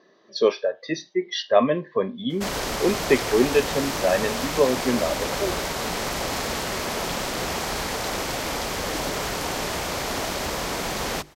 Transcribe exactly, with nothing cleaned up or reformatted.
zur Statistik stammen von ihm und begründeten seinen überregionalen Ruf.